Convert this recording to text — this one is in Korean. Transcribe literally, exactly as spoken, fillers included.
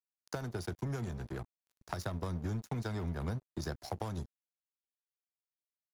다는 뜻을 분명히 했는데요. 다시 한번 윤 총장의 운명은 이제 법원이